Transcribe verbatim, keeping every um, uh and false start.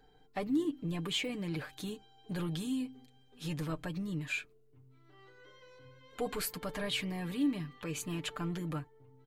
Одни необычайно легки, другие едва поднимешь. Попусту потраченное время, поясняет Шкандыба,